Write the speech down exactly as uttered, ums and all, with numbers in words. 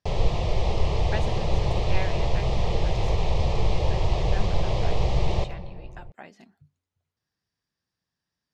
Residents of the area actively participated in both the November uprising and January uprising.